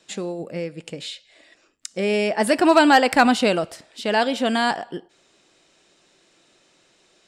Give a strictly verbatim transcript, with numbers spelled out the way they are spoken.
שהוא ביקש. אז זה כמובן מעלה כמה שאלות. שאלה ראשונה,